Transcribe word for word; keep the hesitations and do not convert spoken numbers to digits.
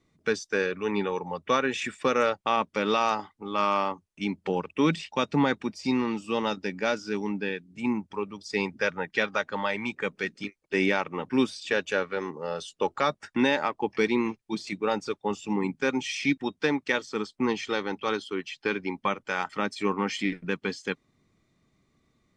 peste lunile următoare și fără a apela la importuri, cu atât mai puțin în zona de gaze, unde din producția internă, chiar dacă mai mică pe timp de iarnă, plus ceea ce avem uh, stocat, ne acoperim cu siguranță consumul intern și putem chiar să răspundem și la eventuale solicitări din partea fraților noștri de peste